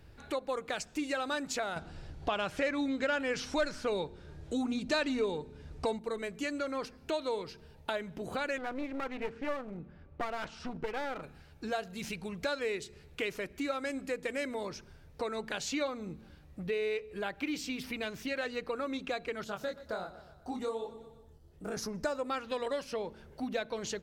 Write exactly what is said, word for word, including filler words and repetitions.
Por Castilla-La Mancha para hacer un gran esfuerzo unitario, comprometiéndonos todos a empujar en la misma dirección para superar las dificultades que efectivamente tenemos con ocasión de la crisis financiera y económica que nos afecta, cuyo resultado más doloroso, cuya consecuencia